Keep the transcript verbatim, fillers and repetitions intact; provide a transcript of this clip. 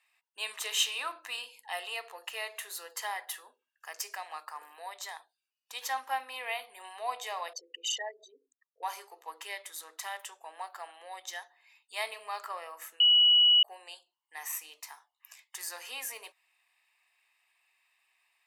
Ni mcheshi yupi aliyepokea tuzo tatu katika mwaka mmoja? Ticha Mpamire ni mmoja wa wachekeshaji wahi kupokea tuzo tatu kwa mwaka mmoja, yani mwaka wa elfu mbili kumi na sita. Tuzo hizi ni